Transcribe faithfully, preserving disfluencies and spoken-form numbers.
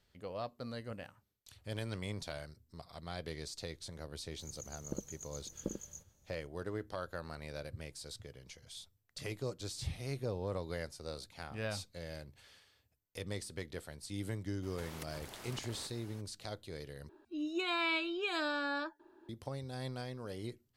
They go up and they go down. And in the meantime, my, my biggest takes and conversations I'm having with people is, hey, where do we park our money that it makes us good interest? Take a, just take a little glance at those accounts. Yeah. And it makes a big difference. Even Googling like interest savings calculator. Yeah, yeah. three point nine nine rate.